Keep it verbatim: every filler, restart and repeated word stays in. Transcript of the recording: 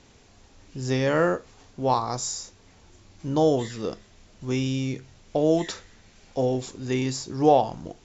There was noise way out of this room.